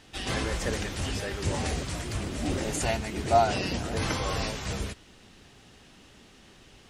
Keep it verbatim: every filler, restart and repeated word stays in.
and they're telling him to say the wrong thing. They're saying they're goodbye.